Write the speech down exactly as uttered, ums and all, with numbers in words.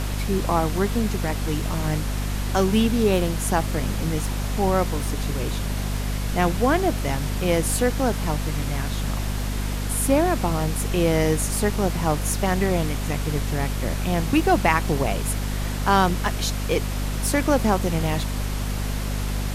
who are working directly on alleviating suffering in this horrible situation. Now, one of them is Circle of Health International. Sarah Bonds is Circle of Health's founder and executive director, and we go back a ways. Um, it, Circle of Health International